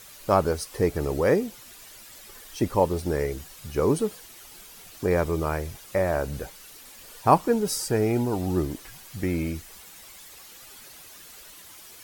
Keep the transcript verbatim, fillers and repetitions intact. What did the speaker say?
that is taken away. She called his name Joseph. May Adonai add. How can the same root be